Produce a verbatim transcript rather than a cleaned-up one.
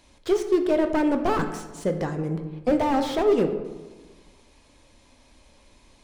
"Just you get up on the box," said Diamond, "and I'll show you."